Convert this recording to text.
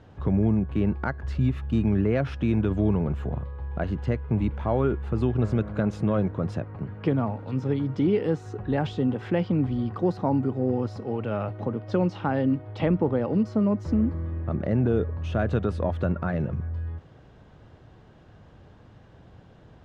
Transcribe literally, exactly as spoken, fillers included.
Kommunen gehen aktiv gegen leerstehende Wohnungen vor. Architekten wie Paul versuchen es mit ganz neuen Konzepten. Genau, unsere Idee ist, leerstehende Flächen wie Großraumbüros oder Produktionshallen temporär umzunutzen. Am Ende scheitert es oft an einem.